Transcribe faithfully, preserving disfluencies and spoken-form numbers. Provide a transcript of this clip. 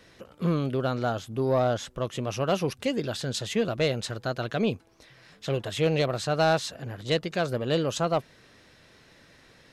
durant les dues pròximes hores us quedi la sensació d'haver encertat el camí. Salutacions i abraçades energètiques de Belén Losada.